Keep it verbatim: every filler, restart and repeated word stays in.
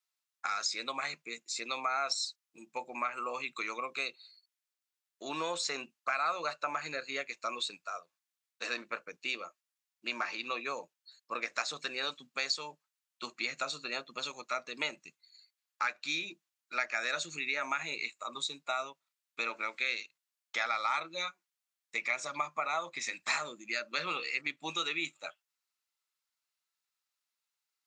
ah, siendo más, siendo más, un poco más lógico, yo creo que uno parado gasta más energía que estando sentado, desde mi perspectiva, me imagino yo, porque estás sosteniendo tu peso, tus pies están sosteniendo tu peso constantemente. Aquí la cadera sufriría más estando sentado, pero creo que, que a la larga te cansas más parado que sentado, diría. Bueno, es mi punto de vista.